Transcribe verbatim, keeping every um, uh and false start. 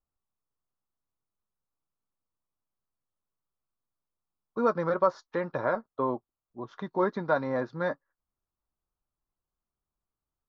कोई बात नहीं, मेरे पास टेंट है तो उसकी कोई चिंता नहीं है इसमें।